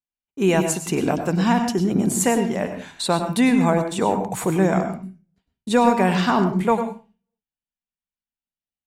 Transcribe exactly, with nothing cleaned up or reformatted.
är att se till att den här tidningen säljer så att du har ett jobb och får lön. Jag är handplock